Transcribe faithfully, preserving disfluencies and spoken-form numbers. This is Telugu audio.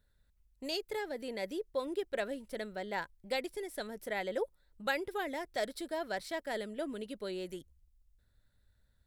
నేత్రావతి నది పొంగి ప్రవహించడం వల్ల గడిచిన సంవత్సరాలలో బంట్వాళ తరచుగా వర్షాకాలంలో మునిగిపోయేది.